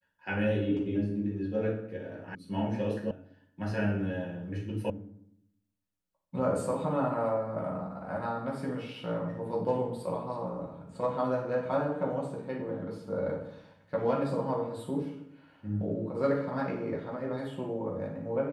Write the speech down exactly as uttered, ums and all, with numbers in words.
حبايب، الناس دي بالنسبة لك آه، ما تسمعهمش أصلا مثلا، آه، مش بتفضل؟ لا الصراحة أنا أنا عن نفسي مش مش بفضلهم الصراحة. صراحة حمادة هلال حمادة هلال كممثل حلو يعني، بس كمغني صراحة ما بحسوش. مم. وكذلك حماقي حماقي بحسه يعني مغني